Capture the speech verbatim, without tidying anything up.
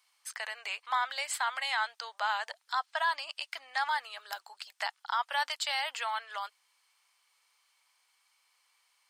ਇਸ ਕਰਨ ਦੇ ਮਾਮਲੇ ਸਾਹਮਣੇ ਆਉਣ ਤੋਂ ਬਾਅਦ ਆਪਰਾ ਨੇ ਇੱਕ ਨਵਾਂ ਨਿਯਮ ਲਾਗੂ ਕੀਤਾ। ਆਪਰਾ ਦੇ ਚੇਅਰ ਜੌਨ ਲੌਨ